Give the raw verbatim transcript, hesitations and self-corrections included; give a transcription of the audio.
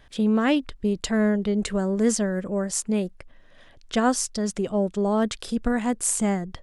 She might be turned into a lizard or a snake, just as the old lodge-keeper had said.